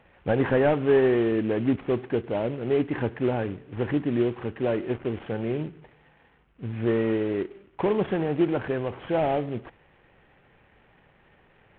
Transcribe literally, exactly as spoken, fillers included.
ואני חייב uh, להגיד סוד קטן, אני הייתי חקלאי, זכיתי להיות חקלאי עשר שנים, וכל מה שאני אגיד לכם עכשיו,